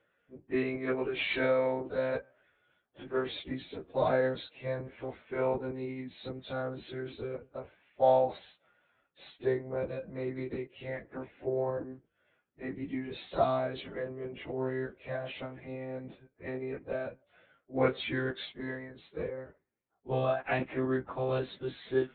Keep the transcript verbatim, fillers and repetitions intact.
being able to show that diversity suppliers can fulfill the needs. Sometimes there's a, a false stigma that maybe they can't perform, maybe due to size or inventory or cash on hand, any of that. What's your experience there? Well, I can recall a specific